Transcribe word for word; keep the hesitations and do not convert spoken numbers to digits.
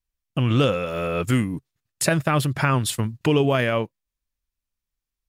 and love you. ten thousand pounds from Bulawayo.